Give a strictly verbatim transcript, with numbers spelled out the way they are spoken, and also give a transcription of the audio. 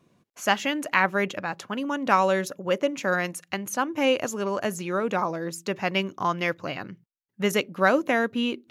Sessions average about twenty-one dollars with insurance, and some pay as little as zero dollars depending on their plan. Visit grow therapy